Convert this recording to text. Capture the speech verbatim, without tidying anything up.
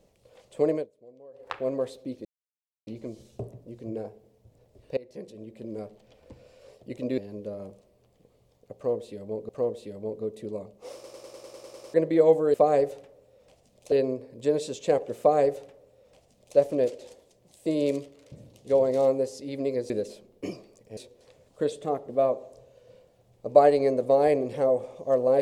twenty minutes, one more, one more speaking. You can, you can uh, pay attention. You can, uh, you can do it, and uh, I promise you, I won't. I promise you, I won't go too long. We're going to be over in five, in Genesis chapter five. Definite theme going on this evening is this. Chris talked about abiding in the vine and how our life